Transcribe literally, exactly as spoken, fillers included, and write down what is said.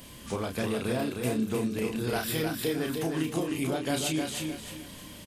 por la calle Real, en donde la gente del público iba casi